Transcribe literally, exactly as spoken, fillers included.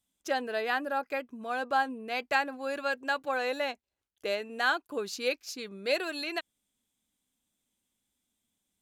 Chandrayaan rocket मळबांत नेटान वयर वतना पळयलें तेन्ना खोशयेक शीममेर उरलीना.